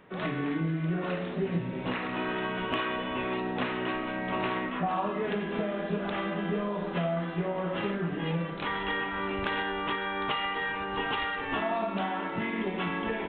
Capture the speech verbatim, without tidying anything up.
New York City. I'll get a touch and you'll start your career. I'm not being sick.